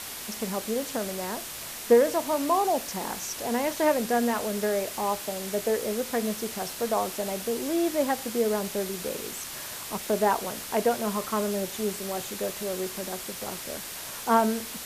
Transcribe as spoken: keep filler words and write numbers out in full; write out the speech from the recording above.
This can help you determine that. There is a hormonal test, and I actually haven't done that one very often, but there is a pregnancy test for dogs, and I believe they have to be around thirty days uh, for that one. I don't know how commonly it's used unless you go to a reproductive doctor. Um,